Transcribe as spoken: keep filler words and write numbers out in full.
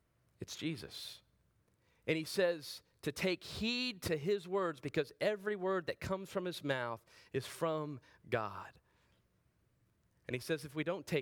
It's Jesus. And he says to take heed to his words, because every word that comes from his mouth is from God. And he says if we don't take